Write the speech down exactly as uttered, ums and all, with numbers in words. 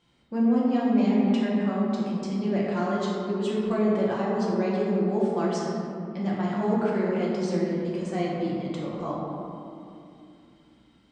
When one young man returned home to continue at college, it was reported that I was a regular Wolf Larson and that my whole career had deserted because I had beaten it to a pulp.